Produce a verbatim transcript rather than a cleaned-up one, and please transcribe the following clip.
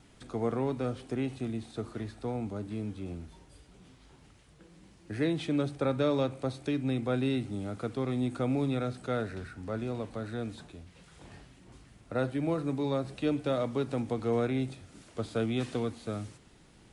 рода встретились со Христом в один день. Женщина страдала от постыдной болезни, о которой никому не расскажешь, болела по-женски. Разве можно было с кем-то об этом поговорить, посоветоваться?